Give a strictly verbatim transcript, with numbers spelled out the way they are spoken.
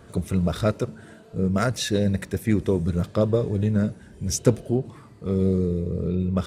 في المخاطر ما عادش نكتفيو تو بالرقابه، ولينا نستبقوا المخاطر